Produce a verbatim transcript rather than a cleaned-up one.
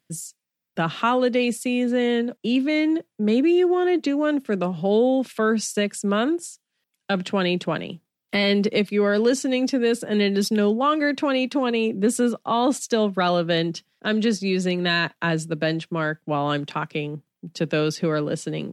the holiday season, even maybe you want to do one for the whole first six months of twenty twenty. And if you are listening to this and it is no longer twenty twenty, this is all still relevant. I'm just using that as the benchmark while I'm talking to those who are listening